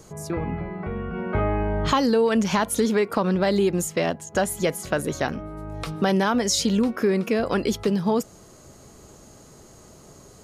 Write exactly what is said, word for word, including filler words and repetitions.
Hallo und herzlich willkommen bei Lebenswert, das Jetzt versichern. Mein Name ist Shilou Könke und ich bin Host